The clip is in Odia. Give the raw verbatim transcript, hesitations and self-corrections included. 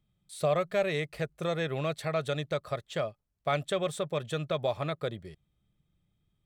ସରକାର ଏ କ୍ଷେତ୍ରରେ ଋଣଛାଡ଼ ଜନିତ ଖର୍ଚ୍ଚ ପାଞ୍ଚ ବର୍ଷ ପର୍ଯ୍ୟନ୍ତ ବହନ କରିବେ ।